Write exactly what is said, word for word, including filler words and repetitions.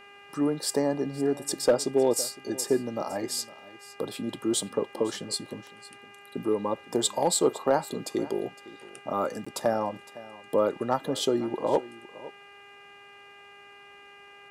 brewing stand in here that's accessible. It's it's hidden in the ice, but if you need to brew some pro potions, you can you can brew them up. There's also a crafting table uh, in the town, but we're not going to show you. Oh.